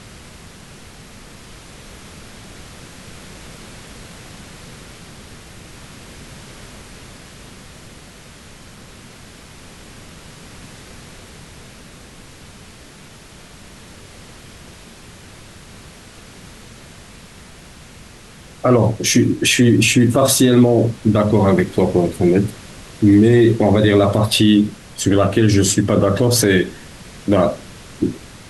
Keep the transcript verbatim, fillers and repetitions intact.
Alors, je, suis- je, suis- je suis partiellement d'accord avec toi pour être honnête, mais on va dire la partie sur laquelle je suis pas d'accord, c'est ben,